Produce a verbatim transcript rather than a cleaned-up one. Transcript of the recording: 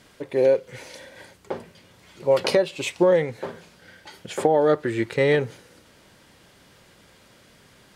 like that. You want to catch the spring as far up as you can.